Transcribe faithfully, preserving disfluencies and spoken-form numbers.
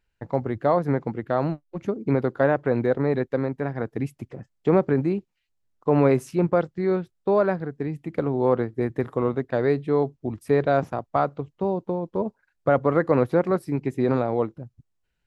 Me complicado, se me complicaba mu- mucho y me tocaba aprenderme directamente las características. Yo me aprendí como de cien partidos todas las características de los jugadores, desde el color de cabello, pulseras, zapatos, todo, todo, todo, para poder reconocerlos sin que se dieran la vuelta.